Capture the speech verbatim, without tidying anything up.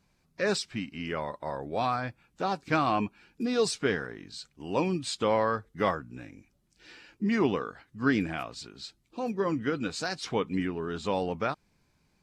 S P E R R Y dot com, Neil Sperry's Lone Star Gardening. Mueller Greenhouses. Homegrown goodness, that's what Mueller is all about.